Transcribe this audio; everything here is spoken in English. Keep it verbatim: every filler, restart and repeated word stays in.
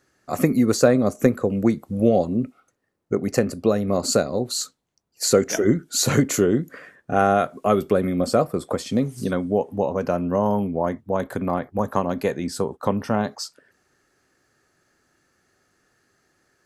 I think you were saying, I think on week one, that we tend to blame ourselves. So true, yeah. so true. Uh, I was blaming myself. I was questioning, you know, what what have I done wrong? Why why couldn't I? Why can't I get these sort of contracts?